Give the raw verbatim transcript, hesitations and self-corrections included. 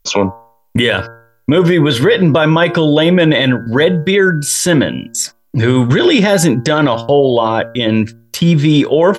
this one. Yeah. Movie was written by Michael Lehman and Redbeard Simmons, who really hasn't done a whole lot in T V or